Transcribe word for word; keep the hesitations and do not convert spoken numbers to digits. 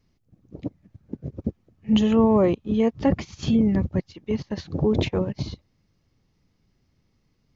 джой я так сильно по тебе соскучилась